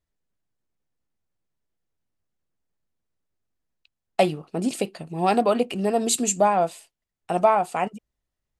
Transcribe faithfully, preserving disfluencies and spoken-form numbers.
ايوه، ما دي الفكره، ما هو انا بقولك ان انا مش مش بعرف. انا بعرف عندي.